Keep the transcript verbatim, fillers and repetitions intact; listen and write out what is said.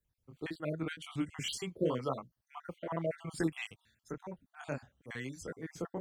não fez mais durante os últimos cinco anos. Ah, marca foi uma marca não sei quem. Isso é, é isso, isso